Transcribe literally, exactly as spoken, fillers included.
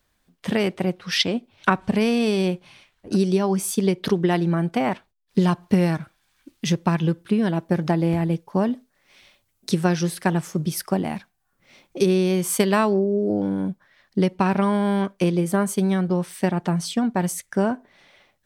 très, très touchée. Après, il y a aussi les troubles alimentaires, la peur. Je ne parle plus, la peur d'aller à l'école, qui va jusqu'à la phobie scolaire. Et c'est là où les parents et les enseignants doivent faire attention parce que